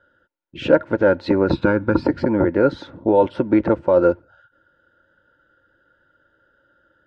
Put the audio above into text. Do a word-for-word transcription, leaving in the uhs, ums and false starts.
Shakvatadze was tried by six invaders, who also beat her father.